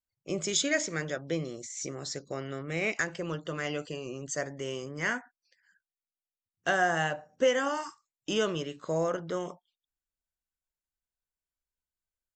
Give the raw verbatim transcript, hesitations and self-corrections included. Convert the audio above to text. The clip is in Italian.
In Sicilia si mangia benissimo, secondo me, anche molto meglio che in Sardegna. Eh, però io mi ricordo